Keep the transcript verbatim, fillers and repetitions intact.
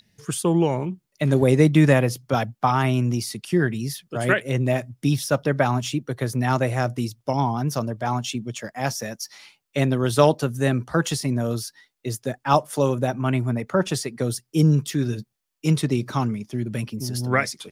for so long. And the way they do that is by buying these securities, right? right? And that beefs up their balance sheet because now they have these bonds on their balance sheet, which are assets. And the result of them purchasing those is the outflow of that money when they purchase it goes into the into the economy through the banking system. Right. Basically.